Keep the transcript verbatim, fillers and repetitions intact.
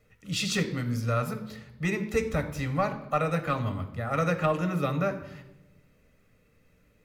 İşi çekmemiz lazım. Benim tek taktiğim var, arada kalmamak. Yani arada kaldığınız anda